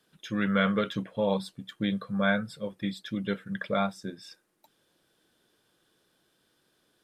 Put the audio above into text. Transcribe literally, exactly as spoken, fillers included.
to remember to pause between commands of these two different classes.